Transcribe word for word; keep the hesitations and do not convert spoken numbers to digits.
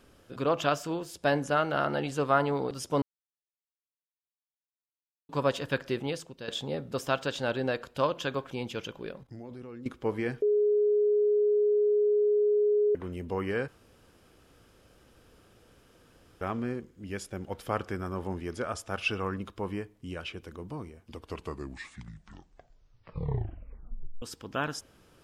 gro czasu spędza na analizowaniu dysponowania, produkować efektywnie, skutecznie, dostarczać na rynek to, czego klienci oczekują. Młody rolnik powie, tego nie boję, jestem otwarty na nową wiedzę, a starszy rolnik powie, ja się tego boję. Doktor Tadeusz Filipiak. Gospodarstwo